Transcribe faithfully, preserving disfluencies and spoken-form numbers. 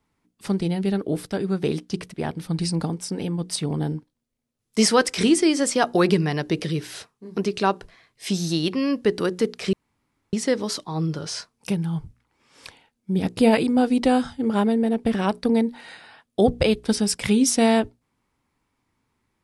von denen wir dann oft da überwältigt werden von diesen ganzen Emotionen. Das Wort Krise ist ein sehr allgemeiner Begriff. Und ich glaube, für jeden bedeutet Krise was anderes. Genau. Ich merke ja immer wieder im Rahmen meiner Beratungen, ob etwas als Krise